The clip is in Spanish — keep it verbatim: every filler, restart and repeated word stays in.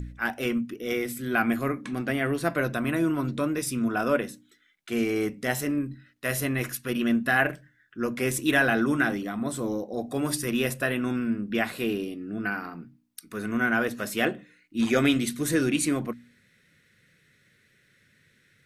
a, em, es la mejor montaña rusa, pero también hay un montón de simuladores que te hacen, te hacen experimentar lo que es ir a la luna, digamos, o, o cómo sería estar en un viaje en una, pues en una nave espacial. Y yo me indispuse durísimo porque